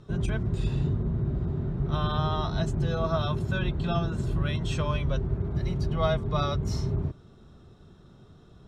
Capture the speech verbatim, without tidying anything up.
the trip. Uh, I still have thirty kilometers of range showing, but I need to drive about